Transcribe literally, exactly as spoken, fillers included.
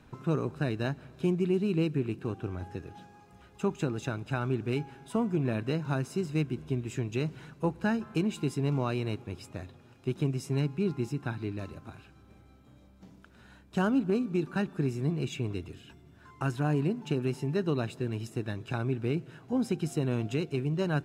Doktor Oktay da kendileriyle birlikte oturmaktadır. Çok çalışan Kamil Bey son günlerde halsiz ve bitkin düşünce Oktay eniştesini muayene etmek ister ve kendisine bir dizi tahliller yapar. Kamil Bey bir kalp krizinin eşiğindedir. Azrail'in çevresinde dolaştığını hisseden Kamil Bey on sekiz sene önce evinden